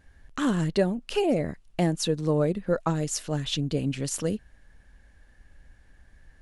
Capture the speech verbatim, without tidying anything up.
"I don't care," answered Lloyd, her eyes flashing dangerously.